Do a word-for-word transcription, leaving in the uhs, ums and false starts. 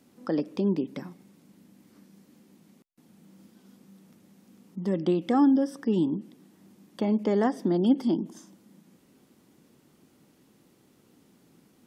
collecting data. The data on the screen can tell us many things.